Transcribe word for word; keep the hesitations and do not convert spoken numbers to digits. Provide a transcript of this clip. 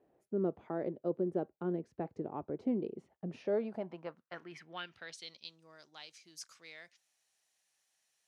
them apart and opens up unexpected opportunities. I'm sure you can think of at least one person in your life whose career